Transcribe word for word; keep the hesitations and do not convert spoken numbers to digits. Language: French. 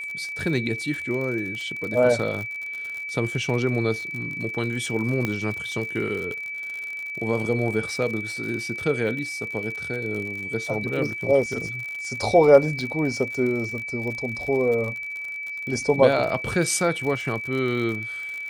c'est très négatif, tu vois, et je sais pas, des fois Ouais. ça, ça me fait changer mon, as- mon point de vue sur le monde et j'ai l'impression que on va vraiment vers ça parce que c'est c'est très réaliste, ça paraît très euh, Ah, du coup, vraisemblable c'est comme ouais, truc. c'est- euh. c'est trop réaliste, du coup, et ça te, ça te retourne trop euh, Ben, l'estomac, quoi. après ça, tu vois, je suis un peu.